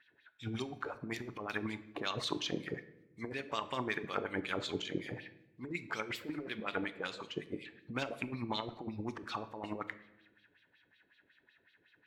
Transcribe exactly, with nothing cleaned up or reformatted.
लोग मेरे बारे में क्या सोचेंगे, मेरे पापा मेरे बारे में क्या सोचेंगे, मेरी गर्लफ्रेंड मेरे बारे में क्या सोचेगी, मैं अपनी माँ को मुंह दिखा पाऊंगा